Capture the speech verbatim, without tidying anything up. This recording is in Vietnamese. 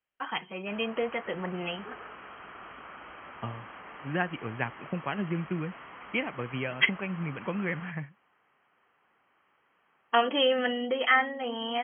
Có khoảng thời gian riêng tư cho tự mình này. Ờ, thực ra thì ở rạp cũng không quá là riêng tư ấy. Ý là bởi vì uh, xung quanh mình vẫn có người mà. Ờ, thì mình đi ăn nè,